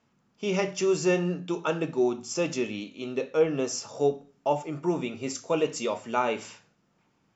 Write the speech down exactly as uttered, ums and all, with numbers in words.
He had chosen to undergo surgery in the earnest hope of improving his quality of life.